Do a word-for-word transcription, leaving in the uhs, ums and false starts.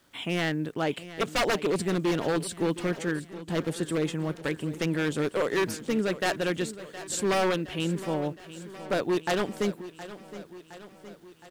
hand, like it felt like it was going to be an old school torture type of situation with breaking fingers or, or it's things like that that are just slow and painful. But we, I don't think.